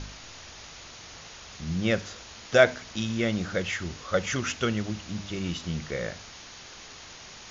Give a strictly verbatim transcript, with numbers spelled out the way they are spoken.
Нет, так и я не хочу. Хочу что-нибудь интересненькое.